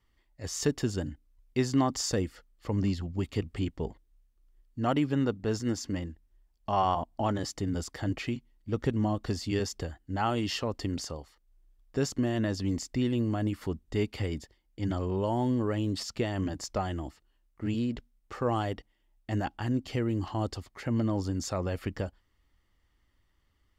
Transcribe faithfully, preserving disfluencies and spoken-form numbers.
A citizen is not safe from these wicked people. Not even the businessmen are honest in this country. Look at Marcus Jooste. Now he shot himself. This man has been stealing money for decades in a long-range scam at Steinhoff. Greed, pride, and the uncaring heart of criminals in South Africa